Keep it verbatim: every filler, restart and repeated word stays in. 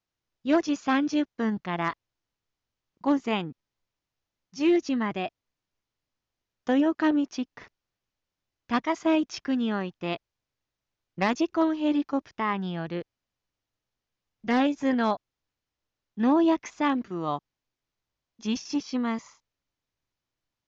よじさんじゅっぷんから午前じゅうじまで、豊上地区、高西地区において、ラジコンヘリコプターによる大豆の農薬散布を実施します。